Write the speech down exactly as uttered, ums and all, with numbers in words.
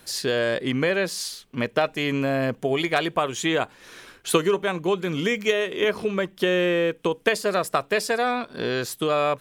Σε ημέρες μετά την πολύ καλή παρουσία στο European Golden League έχουμε και το τέσσερα στα τέσσερα στα